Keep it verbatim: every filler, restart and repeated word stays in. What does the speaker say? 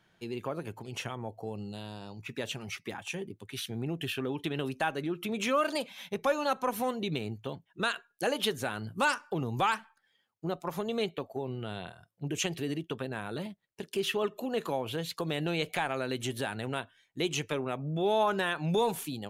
E vi ricordo che cominciamo con uh, un ci piace o non ci piace di pochissimi minuti sulle ultime novità degli ultimi giorni e poi un approfondimento. Ma la legge Zan va o non va? Un approfondimento con uh, un docente di diritto penale, perché su alcune cose, siccome a noi è cara la legge Zan, è una legge per una buona, un buon fine,